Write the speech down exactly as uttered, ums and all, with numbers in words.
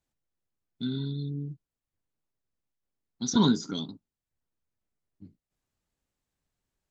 うーん。あ、そうなんですか。